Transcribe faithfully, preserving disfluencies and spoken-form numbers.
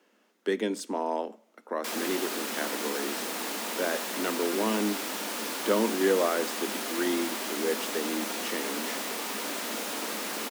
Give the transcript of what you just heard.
big and small, across many different categories, that, number one, don't realize the degree to which they need to change.